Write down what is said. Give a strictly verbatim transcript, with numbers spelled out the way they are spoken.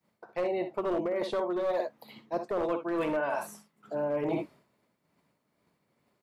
painted, put a little mesh over that, that's going to look really nice. Uh, and you